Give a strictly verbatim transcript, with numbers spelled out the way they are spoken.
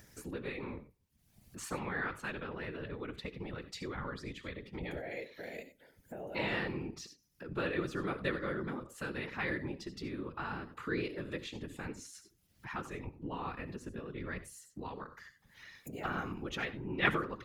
living somewhere outside of L A that it would have taken me like two hours each way to commute. Right, right. L A. And, but it was remote, they were going remote, so they hired me to do uh, pre-eviction defense housing law and disability rights law work, yeah. um, which I never looked